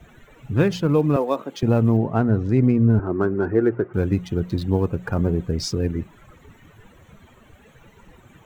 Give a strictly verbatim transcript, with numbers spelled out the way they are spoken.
ושלום לאורחת שלנו, אנה זימין, המנהלת הכללית של התזמורת הקאמרית הישראלית.